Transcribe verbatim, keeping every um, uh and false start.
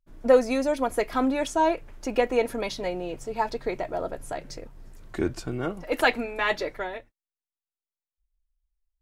those users, once they come to your site, to get the information they need. So you have to create that relevant site too. Good to know. It's like magic, right?